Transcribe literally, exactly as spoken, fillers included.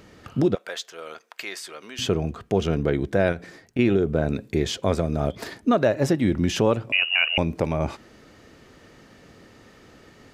Budapestről készül a műsorunk, Pozsonyba jut el, élőben és azonnal. Na de ez egy űrműsor, mondtam a